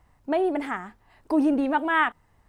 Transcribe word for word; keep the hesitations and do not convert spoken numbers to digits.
ไม่มีปัญหากูยินดีมากๆ